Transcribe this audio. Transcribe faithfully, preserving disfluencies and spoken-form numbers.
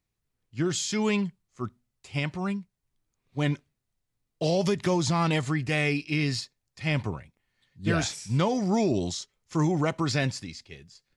You're suing for tampering when all that goes on every day is tampering. There's yes. no rules for who represents these kids.